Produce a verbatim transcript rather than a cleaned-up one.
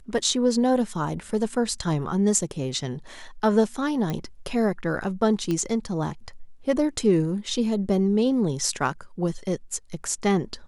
but she was notified for the first time on this occasion of the finite character of Bunchy's intellect. Hitherto she had been mainly struck with its extent.